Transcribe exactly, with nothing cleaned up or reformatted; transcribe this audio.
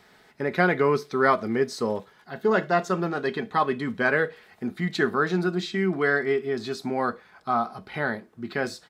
and it kind of goes throughout the midsole. I feel like that's something that they can probably do better in future versions of the shoe, where it is just more uh, apparent, because